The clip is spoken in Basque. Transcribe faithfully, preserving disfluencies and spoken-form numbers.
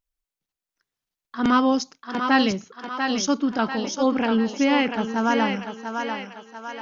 Hamabost atalez osotutako obra luzea eta zabala da.